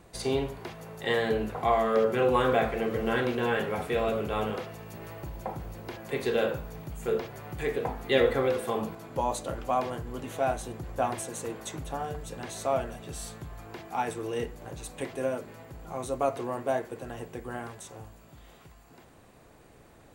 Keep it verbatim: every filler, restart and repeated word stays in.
And our middle linebacker, number ninety-nine, Rafael Avendano, picked it up for picked it. Yeah, recovered the fumble. Ball started bobbling really fast. It bounced, I say, two times, and I saw it, and I just eyes were lit, and I just picked it up. I was about to run back, but then I hit the ground. So.